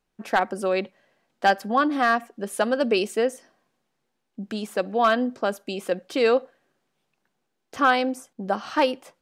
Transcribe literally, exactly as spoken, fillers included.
trapezoid, that's one half the sum of the bases, b sub one plus b sub two, times the height